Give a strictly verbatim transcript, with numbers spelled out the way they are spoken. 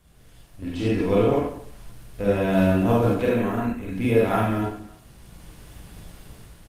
الجي ديفلوبر. آه النهارده هنتكلم عن البيئة العامة